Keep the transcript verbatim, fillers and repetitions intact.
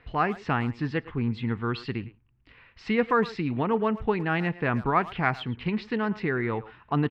Applied Sciences at Queen's University. C F R C one oh one point nine F M broadcasts from Kingston, Ontario on the